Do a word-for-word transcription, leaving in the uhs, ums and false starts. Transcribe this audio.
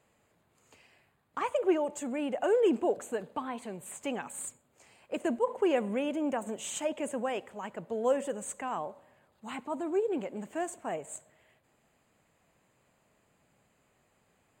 I think we ought to read only books that bite and sting us. If the book we are reading doesn't shake us awake like a blow to the skull, why bother reading it in the first place?